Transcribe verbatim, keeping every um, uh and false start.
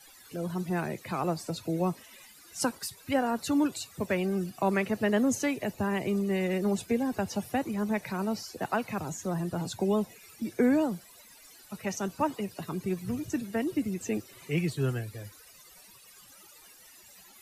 glad ham her, Carlos, der scorer, så bliver der tumult på banen, og man kan blandt andet se, at der er en, øh, nogle spillere, der tager fat i ham her, Carlos Alcaraz, hedder han, der har scoret, i øret, og kaster en bold efter ham. Det er jo fuldstændig vanvittige ting. Ikke i Sydamerika.